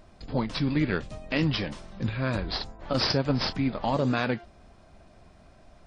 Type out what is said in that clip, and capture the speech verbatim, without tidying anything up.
point two liter engine, and has a seven speed automatic.